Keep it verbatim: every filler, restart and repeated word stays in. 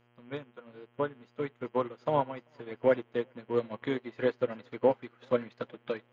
On veendunud, et valmistoit võib olla sama maitsev ja kvaliteetne kui oma köögis, restoranis või kohvikus valmistatud toit.